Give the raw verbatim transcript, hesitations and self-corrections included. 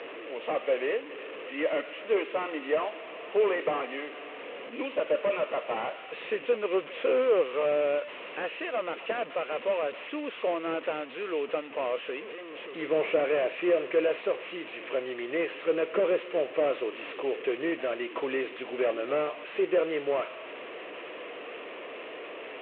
au centre-ville, puis un petit deux cents millions pour les banlieues. Nous, ça ne fait pas notre affaire. C'est une rupture euh, assez remarquable par rapport à tout ce qu'on a entendu l'automne passé. Yvon Charest affirme que la sortie du premier ministre ne correspond pas au discours tenu dans les coulisses du gouvernement ces derniers mois.